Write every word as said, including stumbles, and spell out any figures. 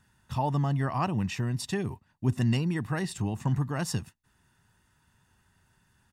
Call them on your auto insurance too with the Name Your Price tool from Progressive.